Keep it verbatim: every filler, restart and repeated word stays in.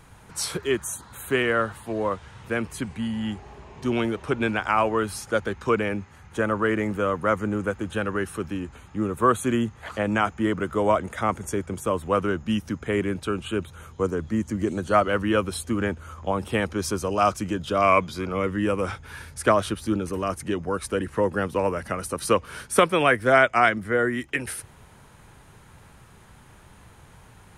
it's fair for them to be doing the putting in the hours that they put in, generating the revenue that they generate for the university, and not be able to go out and compensate themselves, whether it be through paid internships, whether it be through getting a job. Every other student on campus is allowed to get jobs. You know, every other scholarship student is allowed to get work study programs, all that kind of stuff. So something like that, I'm very in